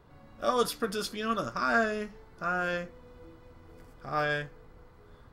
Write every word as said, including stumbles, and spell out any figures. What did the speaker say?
Oh, it's Princess Fiona. Hi. Hi. Hi.